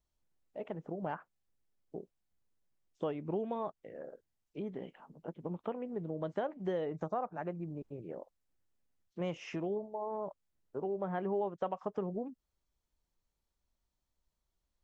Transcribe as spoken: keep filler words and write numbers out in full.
هي كانت روما يا احمد. طيب روما آه، ايه ده يا احمد؟ هتبقى مختار مين من روما؟ انت انت تعرف الحاجات دي منين يا؟ ماشي روما. روما هل هو تبع خط الهجوم؟